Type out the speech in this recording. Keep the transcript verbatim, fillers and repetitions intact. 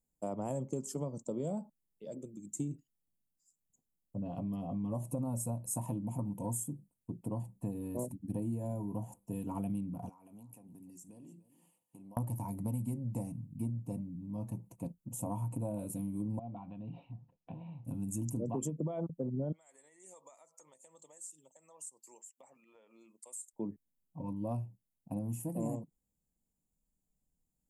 فمعالم كده تشوفها في الطبيعة هي أجمل بكتير. انا اما اما رحت انا سا- ساحل البحر المتوسط، كنت رحت اه. اسكندريه ورحت العلمين. بقى العلمين كان بالنسبه لي المايه كانت عجباني جدا جدا. المايه كانت كانت بصراحه كده زي ما بيقولوا مايه معدنيه. لما نزلت وانت البحر. شفت بقى المياه المعدنية دي، هو بقى أكتر مكان متميز في المكان ده مرسى مطروح في البحر المتوسط كله. والله انا مش فاكر اه. يعني.